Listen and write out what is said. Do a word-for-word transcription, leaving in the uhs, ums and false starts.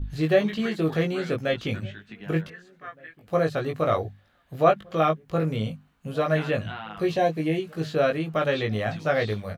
जिदाइनथि जौथाइनि जोबनायथिं British public फरायसालिफोराव ward क्लाबफोरनि नुजानायजों फैसा गैयै गोसोआरि बादायलायनाया जागायदोंमोन।